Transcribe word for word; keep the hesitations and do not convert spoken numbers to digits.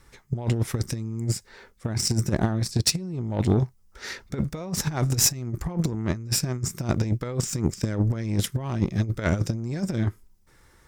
model for things versus the Aristotelian model, but both have the same problem in the sense that they both think their way is right and better than the other.